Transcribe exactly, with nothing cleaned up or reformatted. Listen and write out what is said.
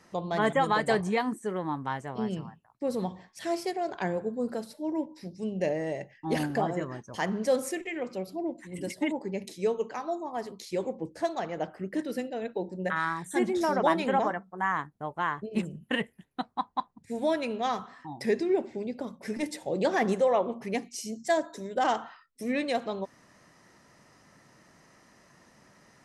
것만 맞아, 있는데 맞아. 막 뉘앙스로만. 맞아, 맞아, 음. 맞아. 그래서 막 사실은 알고 보니까 서로 부부인데 어, 맞아, 약간 맞아. 반전 스릴러처럼 서로 부부인데 서로 그냥 기억을 까먹어가지고 기억을 못한 거 아니야? 나 그렇게도 생각을 했고 근데 아, 한 두 스릴러로 번인가? 만들어버렸구나, 너가. 음. 이거를. 두 번인가 어. 되돌려 보니까 그게 전혀 아니더라고. 그냥 진짜 둘 다 불륜이었던 거.